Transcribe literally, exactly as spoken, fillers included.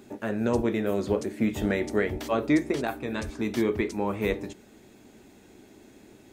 and nobody knows what the future may bring. I do think that I can actually do a bit more here to